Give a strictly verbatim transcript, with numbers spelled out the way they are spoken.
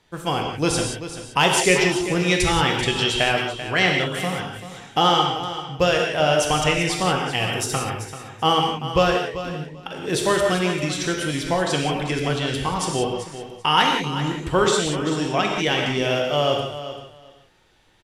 For fun. Listen, listen. I've scheduled plenty of time to just have random fun. Um, but uh, spontaneous fun at this time. Um, but as far as planning these trips with these parks and wanting to get as much in as possible, I personally really like the idea of